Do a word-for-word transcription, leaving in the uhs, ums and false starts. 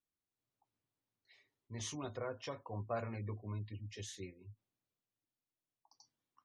Nessuna traccia compare nei documenti successivi.